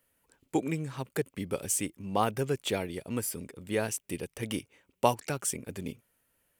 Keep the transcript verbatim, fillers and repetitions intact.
ꯄꯨꯛꯅꯤꯡ ꯍꯥꯞꯀꯠꯄꯤꯕ ꯑꯁꯤ ꯃꯥꯙꯕꯆꯥꯔ꯭ꯌ ꯑꯃꯁꯨꯡ ꯕ꯭ꯌꯥꯁꯇꯤꯔꯊꯒꯤ ꯄꯥꯎꯇꯥꯛꯁꯤꯡ ꯑꯗꯨꯅꯤ꯫